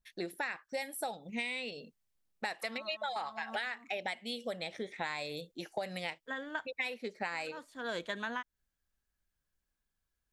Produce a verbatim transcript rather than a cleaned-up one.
หรือฝากเพื่อนส่งให้แบบจะไม่ได้บอกอะว่าไอ้บัดดี้คนนี้คือใครอีกคนนึงอะที่ให้คือใครเราเฉลยกันเมื่อไหร่